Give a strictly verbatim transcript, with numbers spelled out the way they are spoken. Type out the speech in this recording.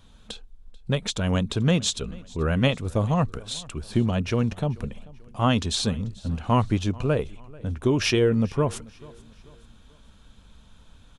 Next I went to Maidstone, where I met with a harpist, with whom I joined company, I to sing, and Harpy to play, and go share in the profit.